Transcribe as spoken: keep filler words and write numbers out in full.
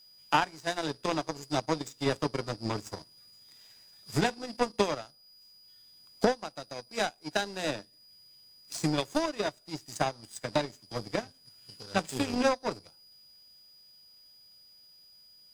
Άργησα ένα λεπτό να πάψω στην απόδειξη και γι' αυτό πρέπει να τιμωρηθώ. Βλέπουμε λοιπόν τώρα κόμματα τα οποία ήταν σημεοφόροι αυτής της άποψης της κατάργησης του κώδικα να ψηφίζουν νέο κώδικα.